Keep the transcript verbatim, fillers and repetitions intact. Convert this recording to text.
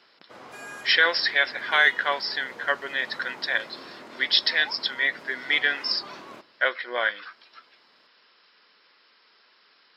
Shells have a high calcium carbonate content, which tends to make the middens alkaline.